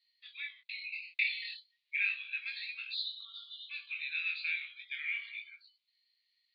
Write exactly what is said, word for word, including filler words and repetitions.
Grado en la máxima cinco sus más toleradas aerometeorológicas.